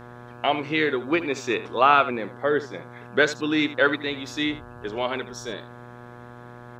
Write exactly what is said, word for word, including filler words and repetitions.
I'm here to witness it live and in person. Best believe everything you see is one hundred percent.